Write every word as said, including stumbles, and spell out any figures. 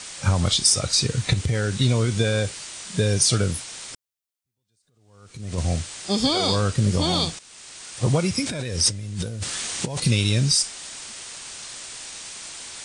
how much it sucks here compared, you know, the the sort of just go to work and they go home, mm-hmm. go to work and they go mm-hmm. home. But what do you think that is? I mean, the, well, Canadians,